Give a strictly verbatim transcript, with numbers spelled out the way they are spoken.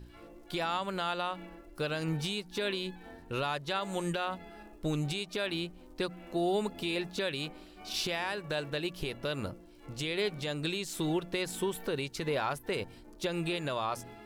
क्याम नाला, करंजी झड़ी, राजा मुंडा, पुंजी झड़ी ते कोम केल झड़ी शैल दलदली खेतर न जेह्ड़े जंगली सूर ते सुस्त रिच्छ दे आस्तै चंगे नवास